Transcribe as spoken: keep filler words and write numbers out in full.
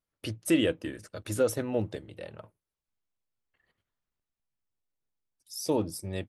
ピッツェリアっていうんですか、ピザ専門店みたいな。そうですね。